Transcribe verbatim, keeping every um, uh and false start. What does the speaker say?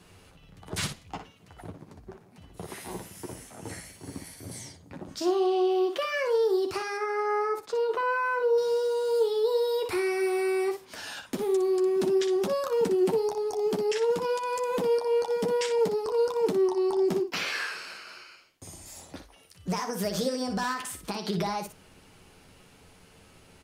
Jigglypuff, Jigglypuff. That was the helium box. Thank you guys.